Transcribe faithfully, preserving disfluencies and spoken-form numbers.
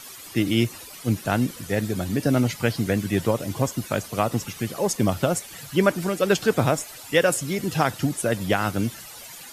punkt de und dann werden wir mal miteinander sprechen, wenn du dir dort ein kostenfreies Beratungsgespräch ausgemacht hast, jemanden von uns an der Strippe hast, der das jeden Tag tut seit Jahren